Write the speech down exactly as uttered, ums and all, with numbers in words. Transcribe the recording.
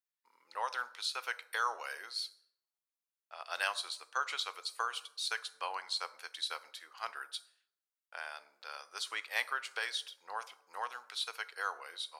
Northern Pacific Airways uh, announces the purchase of its first six Boeing seven fifty-seven two hundreds. And uh, this week, Anchorage-based North, Northern Pacific Airways, a